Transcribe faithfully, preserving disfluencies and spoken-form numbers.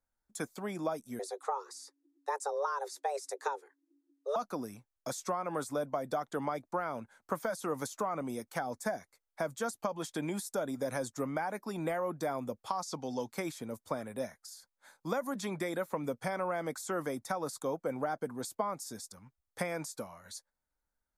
to three light years across. That's a lot of space to cover. Luckily, astronomers led by Doctor Mike Brown, professor of astronomy at Caltech, have just published a new study that has dramatically narrowed down the possible location of Planet X. Leveraging data from the Panoramic Survey Telescope and Rapid Response System, PanSTARRS,